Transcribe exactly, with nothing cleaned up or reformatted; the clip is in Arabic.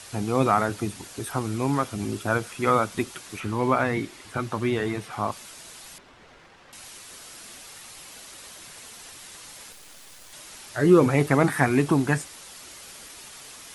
عشان يقعد على الفيسبوك، يصحى من النوم عشان مش عارف يقعد على التيك توك، مش اللي هو بقى ي- انسان طبيعي يصحى. ايوه، ما هي كمان خليته مكسل.